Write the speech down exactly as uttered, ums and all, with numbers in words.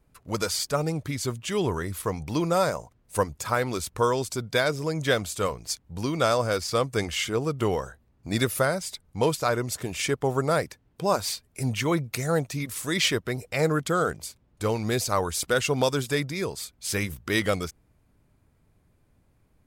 with a stunning piece of jewelry from Blue Nile. From timeless pearls to dazzling gemstones, Blue Nile has something she'll adore. Need it fast? Most items can ship overnight. Plus, enjoy guaranteed free shipping and returns. Don't miss our special Mother's Day deals. Save big on the